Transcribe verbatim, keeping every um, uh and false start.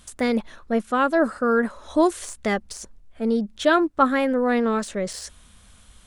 Then my father heard hoof steps, and he jumped behind the rhinoceros.